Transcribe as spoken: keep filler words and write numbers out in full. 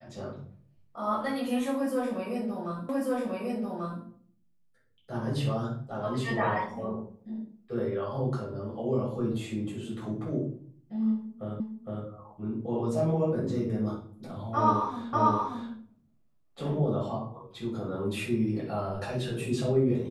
这样的。哦，那你平时会做什么运动吗？会做什么运动吗？打篮球啊，打哦，就是篮球，打篮球。然后嗯对，然后可能偶尔会去就是徒步。嗯。我们我我在墨尔本这边嘛，然哦后哦哦哦。周末的话就可能去呃开车去稍微远一